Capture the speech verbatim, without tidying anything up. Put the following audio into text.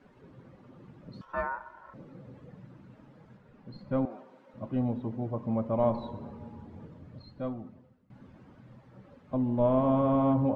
استووا أقيموا صفوفكم وتراصوا استووا الله